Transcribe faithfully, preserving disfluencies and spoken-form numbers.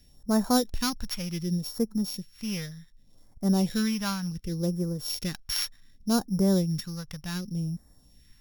My heart palpitated in the sickness of fear, and I hurried on with irregular steps, not daring to look about me.